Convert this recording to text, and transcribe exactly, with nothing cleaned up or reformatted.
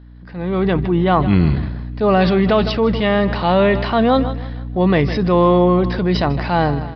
可能有一点不一样。嗯，对我来说，一到秋天，卡尔他们，我每次都特别想看